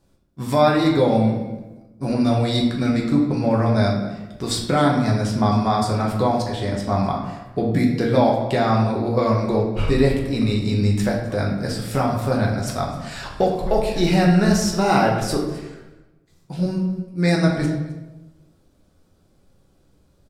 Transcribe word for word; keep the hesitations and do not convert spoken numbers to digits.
Varje gång hon, när, hon gick, när hon gick upp på morgonen, då sprang hennes mamma, alltså den afghanska tjejens mamma, och bytte lakan och örngott direkt in i, in i tvätten, alltså framför hennes namn. Och, och i hennes värld så hon menar